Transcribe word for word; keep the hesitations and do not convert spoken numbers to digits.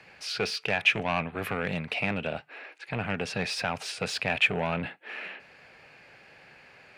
Saskatchewan River in Canada. It's kind of hard to say South Saskatchewan.